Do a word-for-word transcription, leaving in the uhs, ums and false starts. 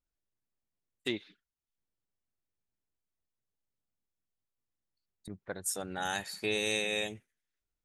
Sí. Tu personaje.